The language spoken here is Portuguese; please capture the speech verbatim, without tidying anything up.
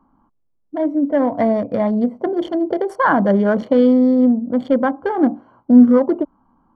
Mas então, eh eh, aí você tá me deixando interessada, aí eu achei achei bacana, um jogo de